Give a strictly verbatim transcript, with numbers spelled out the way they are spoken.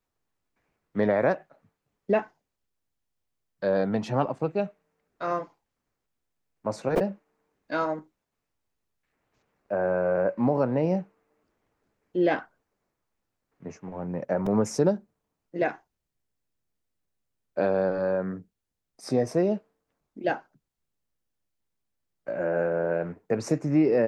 من العراق؟ لا. آه، من شمال افريقيا؟ اه. مصريه؟ اه. آه، مغنيه؟ لا. مش مغنيه. آه، ممثله؟ لا. آه، سياسيه؟ لا. آه، طب الست دي